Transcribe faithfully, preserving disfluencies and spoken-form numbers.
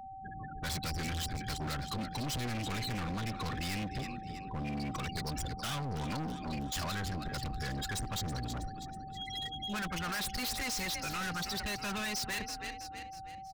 la situación es espectacular. ¿Cómo, cómo se vive en un colegio normal y corriente, con un colegio concertado o no, con chavales de entre catorce años? ¿Qué está pasando ahí? Bueno, pues lo más triste es esto, ¿no? Lo más triste de todo es ver